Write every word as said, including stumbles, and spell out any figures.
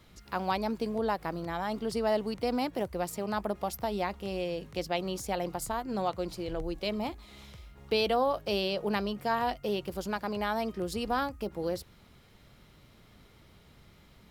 Enguany hem tingut la Caminada Inclusiva del vuit eme, però que va ser una proposta ja que, que es va iniciar l'any passat, no va coincidir el vuit eme, però eh, una mica eh, que fos una caminada inclusiva que pogués